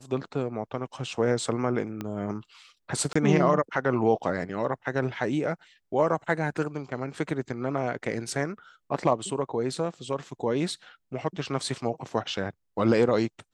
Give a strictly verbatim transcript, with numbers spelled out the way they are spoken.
فضلت معتنقها شوية يا سلمى، لأن آم، حسيت إن هي أقرب امم. حاجة للواقع، يعني أقرب حاجة للحقيقة، وأقرب حاجة هتخدم كمان فكرة إن أنا كإنسان أطلع بصورة كويسة في ظرف كويس، وما أحطش نفسي في موقف وحش يعني. ولا إيه رأيك؟